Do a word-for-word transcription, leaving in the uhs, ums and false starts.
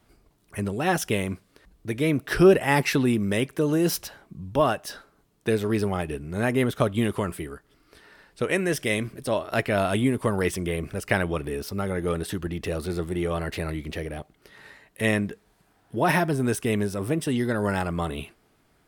And the last game, the game could actually make the list, but there's a reason why I didn't. And that game is called Unicorn Fever. So in this game, it's all like a, a unicorn racing game. That's kind of what it is. I'm not going to go into super details. There's a video on our channel. You can check it out. And what happens in this game is eventually you're going to run out of money.